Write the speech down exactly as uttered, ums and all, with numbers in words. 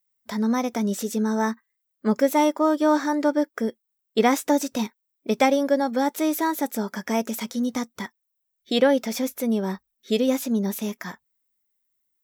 頼まれた西島は、木材工業ハンドブック、イラスト辞典、レタリングの分厚いさんさつを抱えて先に立った。広い図書室には昼休みのせいか、